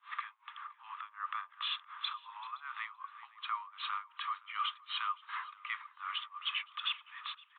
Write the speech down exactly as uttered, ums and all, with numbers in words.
more than their backs. So I'll allow the auto I S O to adjust itself, giving those types of shutter speeds.